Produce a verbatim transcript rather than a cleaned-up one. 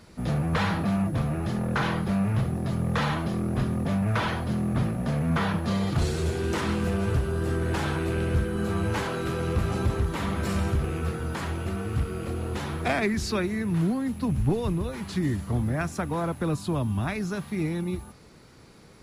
É isso aí, muito boa noite. Começa agora pela sua Mais F M